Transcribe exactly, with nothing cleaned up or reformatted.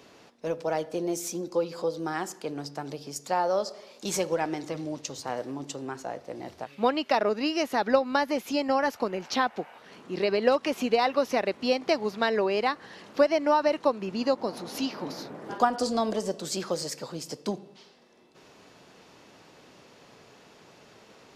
pero por ahí tiene cinco hijos más que no están registrados y seguramente muchos, muchos más ha de tener. Mónica Rodríguez habló más de cien horas con el Chapo y reveló que si de algo se arrepiente Guzmán Loera fue de no haber convivido con sus hijos. ¿Cuántos nombres de tus hijos escogiste tú?